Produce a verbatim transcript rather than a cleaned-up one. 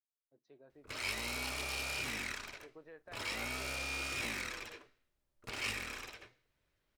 अच्छी खासी कुछ ऐसा है